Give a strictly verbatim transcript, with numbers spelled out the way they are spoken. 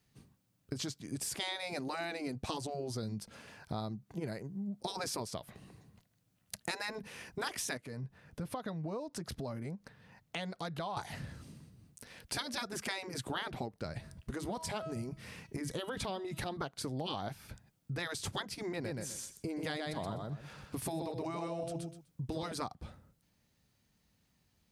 It's just it's scanning and learning and puzzles and, um, you know, all this sort of stuff. And then next second, the fucking world's exploding and I die. Turns out this game is Groundhog Day, because what's happening is every time you come back to life, there is twenty minutes in game time before the world blows up.